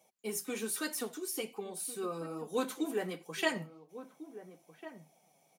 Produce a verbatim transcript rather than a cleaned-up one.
Et ce que je souhaite surtout, c'est qu'on se retrouve l'année prochaine. Retrouve l'année prochaine.